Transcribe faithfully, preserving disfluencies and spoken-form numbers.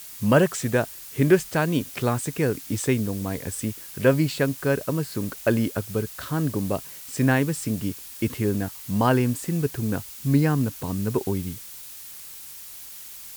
ꯃꯔꯛꯁꯤꯗ, ꯍꯤꯟꯗꯨꯁꯇꯥꯅꯤ ꯀ꯭ꯂꯥꯁꯤꯀꯦꯜ ꯏꯁꯩ ꯅꯣꯡꯃꯥꯏ ꯑꯁꯤ ꯔꯕꯤ ꯁꯪꯀꯔ ꯑꯃꯁꯨꯡ ꯑꯂꯤ ꯑꯛꯕꯔ ꯈꯥꯟꯒꯨꯝꯕ ꯁꯤꯟꯅꯥꯏꯕꯁꯤꯡꯒꯤ ꯏꯊꯤꯜꯅ ꯃꯥꯂꯦꯝ ꯁꯤꯟꯕ ꯊꯨꯡꯅ ꯃꯤꯌꯥꯝꯅ ꯄꯥꯝꯅꯕ ꯑꯣꯏꯔꯤ꯫